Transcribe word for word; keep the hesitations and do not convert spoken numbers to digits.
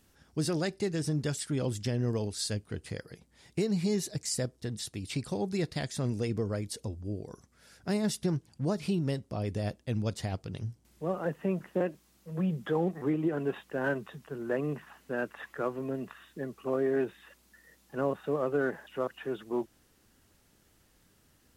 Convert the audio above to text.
was elected as Industrial's general secretary. In his acceptance speech, he called the attacks on labor rights a war. I asked him what he meant by that and what's happening. Well, I think that we don't really understand the length that governments, employers, and also other structures will